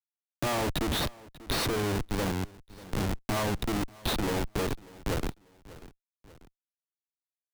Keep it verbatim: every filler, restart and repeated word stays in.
how to say them, how to slow them.